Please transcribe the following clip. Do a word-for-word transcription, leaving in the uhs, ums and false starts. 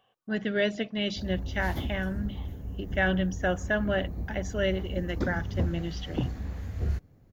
With the resignation of Chatham, he found himself somewhat isolated in the Grafton ministry.